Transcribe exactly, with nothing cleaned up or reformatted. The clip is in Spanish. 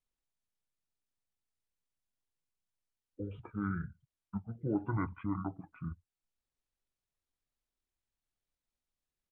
Ok, yo creo que voy a tener que verlo porque